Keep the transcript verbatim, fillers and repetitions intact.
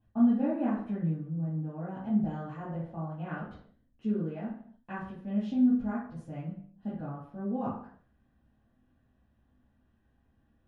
On the very afternoon when Nora and Belle had their falling out, Julia, after finishing her practicing, had gone for a walk.